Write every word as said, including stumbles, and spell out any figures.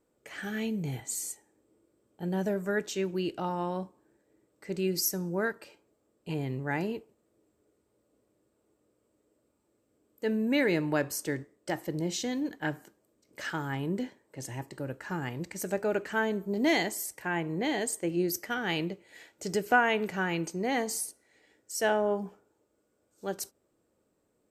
Kindness, another virtue we all could use some work in, right? The Merriam-Webster definition of kind, because I have to go to kind, because if I go to kindness, kindness, they use kind to define kindness. So let's